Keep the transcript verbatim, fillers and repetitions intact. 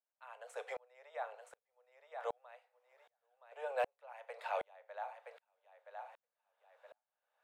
อ่านหนังสือพิมพ์วันนี้หรือยังหนังสือพิมพ์วันนี้หรือยังรู้ไหมวันนี้รู้ไหมเรื่องนั้นกลายเป็นข่าวใหญ่ไปแล้วให้เป็นข่าวใหญ่ไปแล้ว